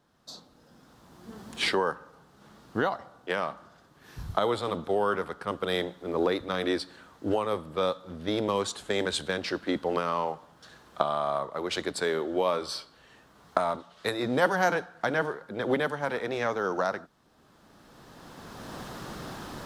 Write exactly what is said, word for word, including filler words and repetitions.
Sure. Really? Yeah. I was on a board of a company in the late nineties, one of the, the most famous venture people now. Uh, I wish I could say it was. Um, and it never had it, I never, we never had any other erratic